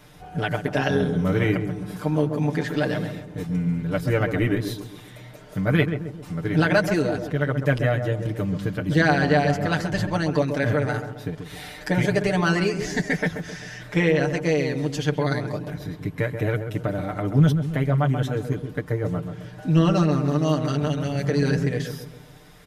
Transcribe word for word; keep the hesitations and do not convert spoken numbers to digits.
En la capital... En Madrid. ¿Cómo, cómo quieres que la llame? En la ciudad en la que vives. En Madrid. En Madrid. En la gran ciudad. Es que la capital ya, ya implica un centralismo. Ya, ya, es que la gente se pone en contra, es verdad. Sí. Es que no sé qué tiene Madrid que hace que muchos se pongan en contra. Sí, que, que, que para algunos caiga mal, y vas a decir que caiga mal. No, no, no, no, no, no, no, no he querido decir eso.